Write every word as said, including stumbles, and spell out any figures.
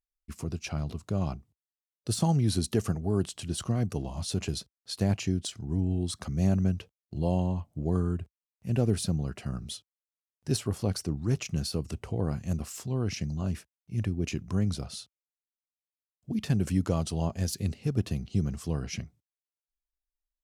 for the child of God. The psalm uses different words to describe the law, such as statutes, rules, commandment, law, word, and other similar terms. This reflects the richness of the Torah and the flourishing life into which it brings us. We tend to view God's law as inhibiting human flourishing.